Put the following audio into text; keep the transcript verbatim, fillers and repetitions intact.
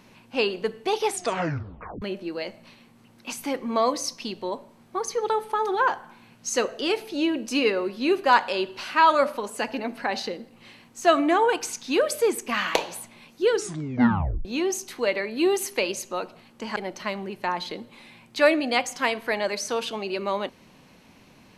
Hey, the biggest I'll leave you with is that most people, most people don't follow up. So if you do, you've got a powerful second impression. So no excuses, guys. Use, use Twitter, use Facebook to help in a timely fashion. Join me next time for another social media moment.